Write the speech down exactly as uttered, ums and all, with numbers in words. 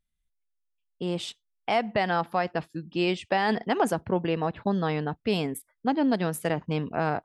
És ebben a fajta függésben nem az a probléma, hogy honnan jön a pénz. Nagyon-nagyon szeretném uh,